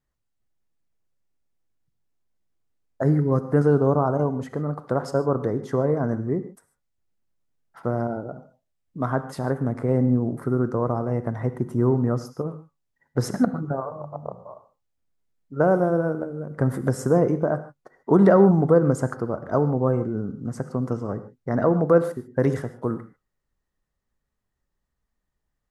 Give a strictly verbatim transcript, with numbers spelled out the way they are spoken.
ايوه، نزلوا يدوروا عليا، والمشكله إن انا كنت رايح سايبر بعيد شويه عن البيت، فما حدش عارف مكاني وفضلوا يدوروا عليا. كان حته يوم يا اسطى. بس احنا كنا، لا لا لا لا لا، كان في بس بقى ايه بقى. قول لي اول موبايل مسكته بقى، اول موبايل مسكته وانت صغير، يعني اول موبايل في تاريخك كله.